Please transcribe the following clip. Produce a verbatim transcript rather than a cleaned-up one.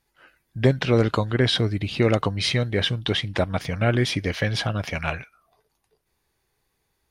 Dentro del Congreso dirigió la Comisión de Asuntos Internacionales y Defensa Nacional.